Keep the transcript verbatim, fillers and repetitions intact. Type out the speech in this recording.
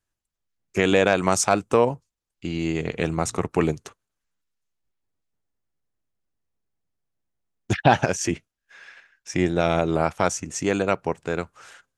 que él era el más alto y el más corpulento. Sí, sí, la, la fácil. Sí, él era portero.